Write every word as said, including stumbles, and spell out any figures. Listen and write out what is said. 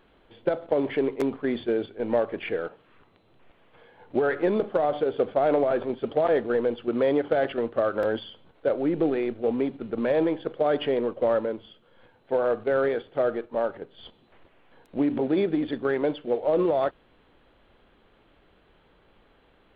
step function increases in market share. We're in the process of finalizing supply agreements with manufacturing partners that we believe will meet the demanding supply chain requirements for our various target markets. We believe these agreements will unlock